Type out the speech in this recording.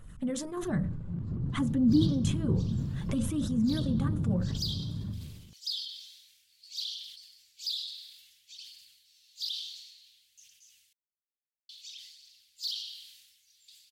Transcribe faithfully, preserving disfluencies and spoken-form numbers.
And there's another. Has been beaten too. They say he's nearly done for.